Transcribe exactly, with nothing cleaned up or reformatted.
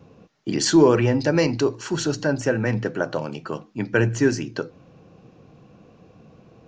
Il suo orientamento fu sostanzialmente platonico, impreziosito.